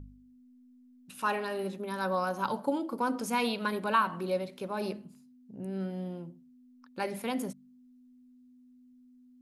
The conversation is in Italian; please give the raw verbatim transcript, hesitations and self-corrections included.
fare una determinata cosa o comunque quanto sei manipolabile, perché poi mm, la differenza è